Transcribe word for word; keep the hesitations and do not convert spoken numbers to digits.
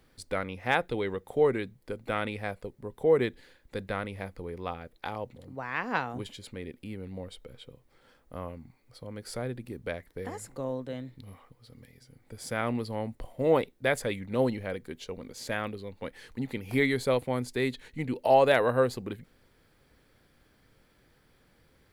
Donny Hathaway recorded the Donny Hathaway recorded the Donny Hathaway live album. Wow. Which just made it even more special. Um, so I'm excited to get back there. That's golden. Oh, it was amazing. The sound was on point. That's how you know when you had a good show, when the sound is on point. When you can hear yourself on stage, you can do all that rehearsal, but if you